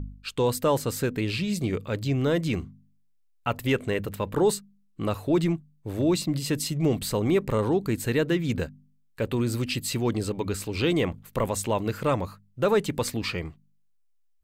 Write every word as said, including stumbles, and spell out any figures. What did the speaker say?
что остался с этой жизнью один на один? Ответ на этот вопрос находим в восемьдесят седьмом псалме пророка и царя Давида, который звучит сегодня за богослужением в православных храмах. Давайте послушаем.